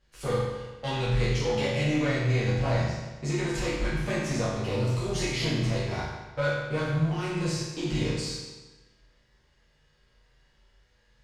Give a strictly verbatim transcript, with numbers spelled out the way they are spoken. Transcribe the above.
for on the pitch or get anywhere near the players? Is it going to take putting fences up again? Of course it shouldn't take that. But you have mindless idiots